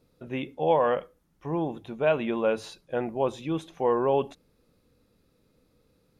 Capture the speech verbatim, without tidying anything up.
The ore proved valueless and was used for road